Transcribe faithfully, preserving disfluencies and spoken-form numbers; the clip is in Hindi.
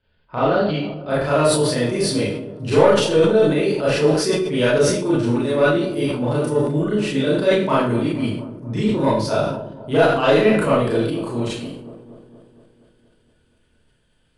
हालांकि अठारह सौ सैंतीस में जॉर्ज टर्नर ने अशोक से पियादसी को जोड़ने वाली एक महत्वपूर्ण श्रीलंकाई पांडुलिपि दीपवमसा या आयरन क्रॉनिकल की खोज की।